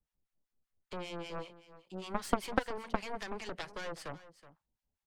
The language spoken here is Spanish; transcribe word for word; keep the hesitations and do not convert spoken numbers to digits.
Eh, y no sé, siento que hay mucha gente también que le pasó eso.